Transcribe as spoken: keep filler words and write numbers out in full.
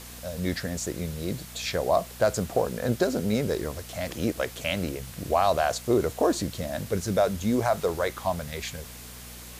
uh, nutrients that you need to show up. That's important. And it doesn't mean that you like, can't eat like candy and wild ass food. Of course you can, but it's about, do you have the right combination of